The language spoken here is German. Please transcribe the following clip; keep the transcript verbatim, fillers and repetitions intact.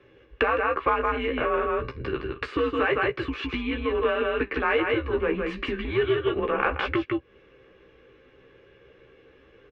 da quasi äh, zur Seite zu stehen oder begleiten oder inspirieren oder anstupsen.